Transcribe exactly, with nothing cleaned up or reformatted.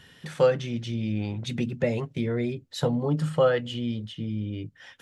fã de, de, de Big Bang Theory, sou muito fã de, de